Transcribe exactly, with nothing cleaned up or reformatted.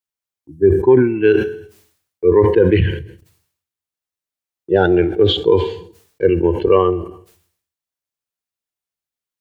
بكل رتبها، يعني الأسقف، المطران،